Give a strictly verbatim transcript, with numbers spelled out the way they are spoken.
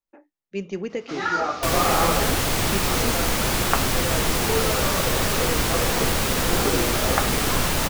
vint-i-vuit equips. vint-i-sis